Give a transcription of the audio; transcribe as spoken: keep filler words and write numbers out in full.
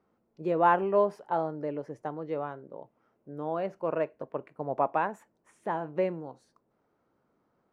llevarlos a donde los estamos llevando. No es correcto porque como papás sabemos